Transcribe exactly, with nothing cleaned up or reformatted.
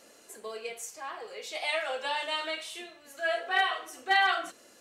Yet stylish aerodynamic shoes that bounce, bounce.